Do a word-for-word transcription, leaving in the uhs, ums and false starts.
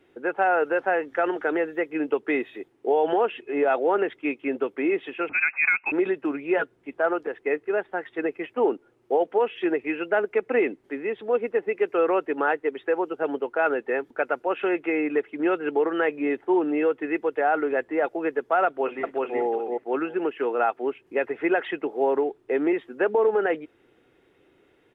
δεν θα, δεν θα κάνουμε καμία τέτοια κινητοποίηση. Όμως οι αγώνες και οι κινητοποιήσεις ως μη λειτουργία Τιτάνο-Νότιας Κέρκυρας θα συνεχιστούν, όπως συνεχίζονταν και πριν. Επειδή μου έχει τεθεί και το ερώτημα και πιστεύω ότι θα μου το κάνετε, κατά πόσο και οι λευκημιώτες μπορούν να εγγυηθούν ή οτιδήποτε άλλο, γιατί ακούγεται πάρα πολύ από πολλούς δημοσιογράφους για τη φύλαξη του χώρου, εμείς δεν μπορούμε να εγγυηθούμε